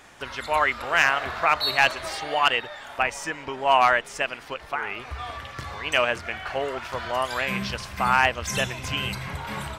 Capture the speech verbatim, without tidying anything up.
of Jabari Brown, who promptly has it swatted by Sim Bular at seven foot three. Marino has been cold from long range, just five of seventeen.